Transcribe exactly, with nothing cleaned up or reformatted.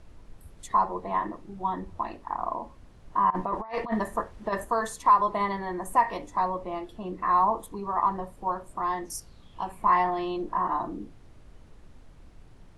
travel ban one point oh. Um, but right when the, fir the first travel ban and then the second travel ban came out, we were on the forefront of filing um,